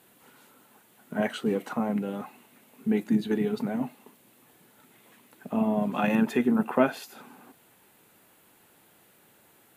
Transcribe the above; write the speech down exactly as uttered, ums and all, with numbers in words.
I actually have time to make these videos now. Um, I am taking requests.